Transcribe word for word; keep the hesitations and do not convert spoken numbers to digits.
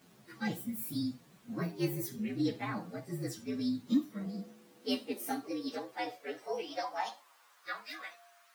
twice and see what is this really about? What does this really do for me? If it's something you don't find fruitful or you don't like, don't do it.